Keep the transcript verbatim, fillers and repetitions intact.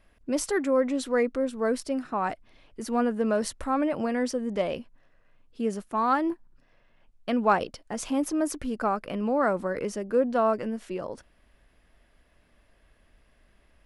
Mister George's Raper's Roasting Hot is one of the most prominent winners of the day. He is a fawn and white, as handsome as a peacock, and moreover is a good dog in the field.